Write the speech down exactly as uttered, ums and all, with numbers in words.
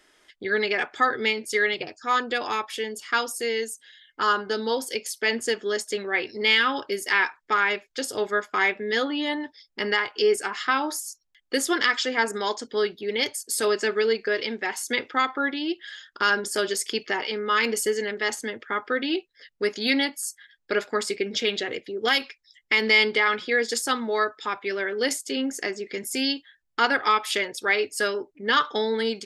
You're gonna get apartments, you're gonna get condo options, houses. Um, the most expensive listing right now is at five, just over five million, and that is a house. This one actually has multiple units, so it's a really good investment property. Um, so just keep that in mind. This is an investment property with units, but of course you can change that if you like. And then down here is just some more popular listings, as you can see. Other options, right? So not only